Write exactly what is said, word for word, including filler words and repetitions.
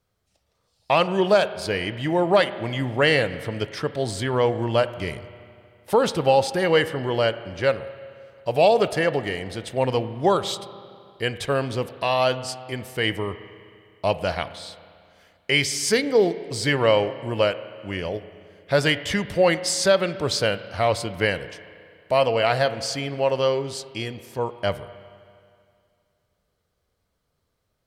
On roulette, Zabe, you were right when you ran from the triple zero roulette game. First of all, stay away from roulette in general. Of all the table games, it's one of the worst in terms of odds in favor of the house. A single zero roulette wheel has a two point seven percent house advantage. By the way, I haven't seen one of those in forever.